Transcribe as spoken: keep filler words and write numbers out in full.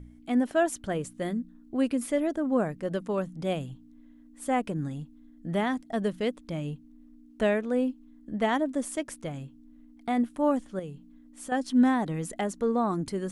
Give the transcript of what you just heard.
In the first place, then, we consider the work of the fourth day. Secondly, that of the fifth day. Thirdly, that of the sixth day. And fourthly, such matters as belong to the